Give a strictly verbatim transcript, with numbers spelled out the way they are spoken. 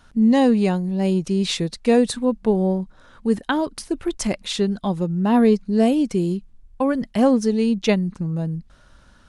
No young lady should go to a ball without the protection of a married lady or an elderly gentleman.